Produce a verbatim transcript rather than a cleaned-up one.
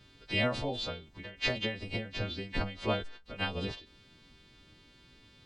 but the airfoil, so we don't change anything here in terms of the incoming flow, but now the lift